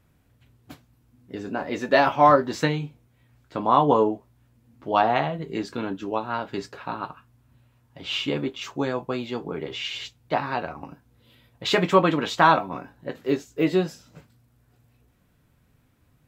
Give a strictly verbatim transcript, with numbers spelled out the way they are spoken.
Is it not? Is it that hard to say? Tomorrow, Brad is gonna drive his car, a Chevy Trailblazer with a starter on it. A Chevy Trailblazer with a starter on it. It's it's just.